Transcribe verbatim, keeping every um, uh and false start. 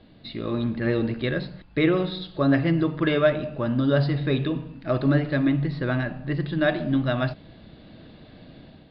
internet, donde quieras, pero cuando la gente lo prueba y cuando no lo hace efecto, automáticamente se van a decepcionar y nunca más